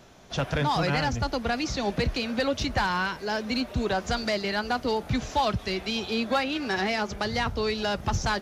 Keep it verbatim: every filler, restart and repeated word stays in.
No, ed era stato bravissimo perché in velocità la, addirittura Zambelli era andato più forte di Higuaín e ha sbagliato il passaggio